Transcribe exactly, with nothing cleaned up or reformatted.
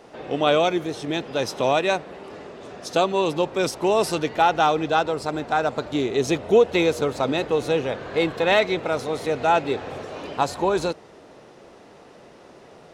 O maior investimento da história. Estamos no pescoço de cada unidade orçamentária para que executem esse orçamento, ou seja, entreguem para a sociedade as coisas.